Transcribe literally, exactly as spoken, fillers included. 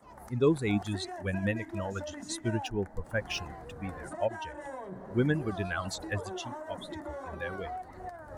In those ages, when men acknowledged spiritual perfection to be their object, women were denounced as the chief obstacle in their way.